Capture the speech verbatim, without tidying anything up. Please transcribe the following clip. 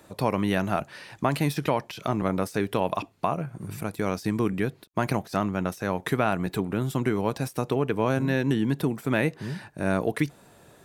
Jag tar dem igen här. Man kan ju såklart använda sig av appar för att göra sin budget. Man kan också använda sig av kuvertmetoden som du har testat då. Det var en mm. ny metod för mig. Mm. Och